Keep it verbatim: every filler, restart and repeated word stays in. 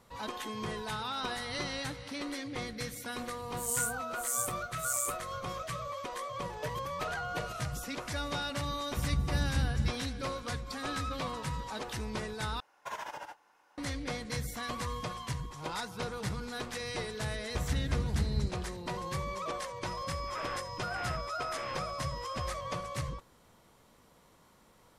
अखियूं मिलाए अखियुनि में ॾिसंदो सिक वारो सिक ॾींदो वठंदो अखियूं मिलाए में ॾिसंदो हाज़ुर हुन जे लाइ सिर हूंदो